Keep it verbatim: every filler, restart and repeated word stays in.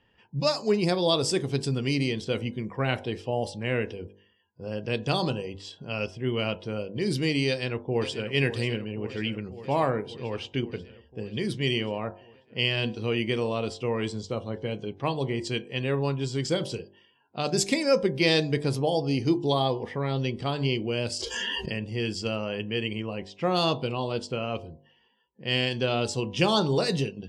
But when you have a lot of sycophants in the media and stuff, you can craft a false narrative that, that dominates uh, throughout uh, news media and, of course, uh, entertainment media, which are even far more stupid than the news media are. And so you get a lot of stories and stuff like that that promulgates it, and everyone just accepts it. Uh, this came up again because of all the hoopla surrounding Kanye West and his uh, admitting he likes Trump and all that stuff. And, and uh, so John Legend